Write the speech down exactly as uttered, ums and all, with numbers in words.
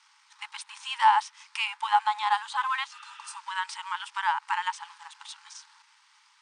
de pesticidas que puedan dañar a los árboles o que incluso puedan ser malos para, para la salud de las personas.